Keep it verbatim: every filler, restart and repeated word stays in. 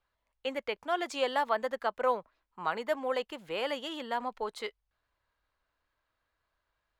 இந்த டெக்னாலஜி எல்லாம் வந்ததுக்கு அப்புறம் மனித மூளைக்கு வேலையே இல்லாம போச்சு.